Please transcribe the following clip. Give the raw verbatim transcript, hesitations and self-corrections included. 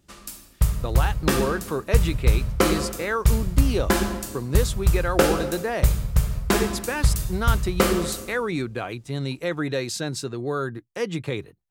The Latin word for educate is erudio. From this we get our word of the day. But it's best not to use erudite in the everyday sense of the word educated.